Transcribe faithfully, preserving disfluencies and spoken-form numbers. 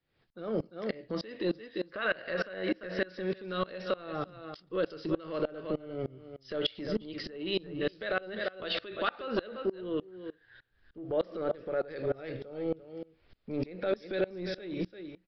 Não, não, é, com certeza, certeza. Cara, essa, essa semifinal, essa, essa segunda rodada com Celtics e Knicks aí, inesperada, né? Acho que foi quatro a zero pro, pro Boston na temporada regular, então, então ninguém tava esperando isso aí. Isso aí.